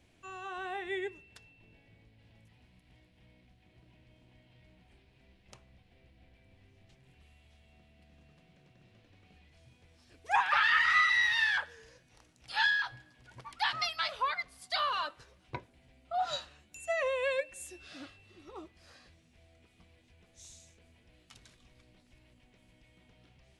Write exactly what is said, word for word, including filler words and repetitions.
Five. That made my heart stop. Six.